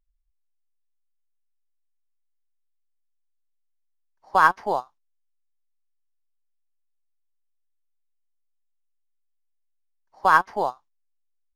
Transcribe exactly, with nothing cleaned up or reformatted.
划破，划破。